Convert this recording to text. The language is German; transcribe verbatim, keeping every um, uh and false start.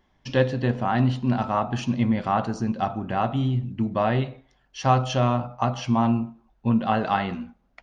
Städte der Vereinigten Arabischen Emirate sind Abu Dhabi, Dubai, Schardscha, Adschman und Al Ain.